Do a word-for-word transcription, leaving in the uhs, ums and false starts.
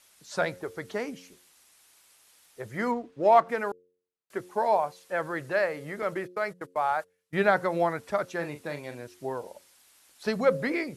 sanctification. If you walk in the cross every day, you're going to be sanctified. You're not going to want to touch anything in this world. See, we're being